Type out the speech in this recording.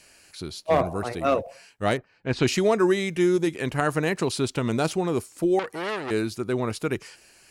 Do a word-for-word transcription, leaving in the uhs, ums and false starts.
Texas oh, University, right? And so she wanted to redo the entire financial system, and that's one of the four areas that they want to study.